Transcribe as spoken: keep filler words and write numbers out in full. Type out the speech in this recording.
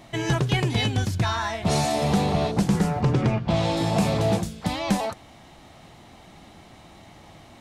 Looking in the sky.